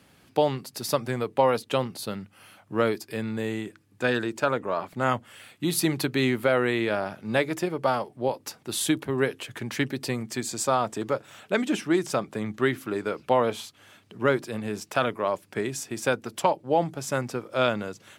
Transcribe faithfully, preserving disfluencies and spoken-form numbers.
respond to something that Boris Johnson wrote in the Daily Telegraph. Now, you seem to be very uh, negative about what the super rich are contributing to society, but let me just read something briefly that Boris wrote in his Telegraph piece. He said the top one percent of earners